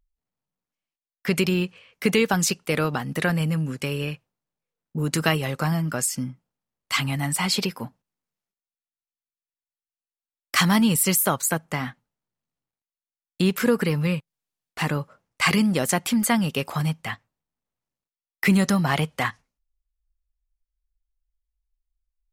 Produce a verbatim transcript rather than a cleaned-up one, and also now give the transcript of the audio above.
그들이 그들 방식대로 만들어내는 무대에 모두가 열광한 것은 당연한 사실이고 가만히 있을 수 없었다. 이 프로그램을 바로 다른 여자 팀장에게 권했다. 그녀도 말했다.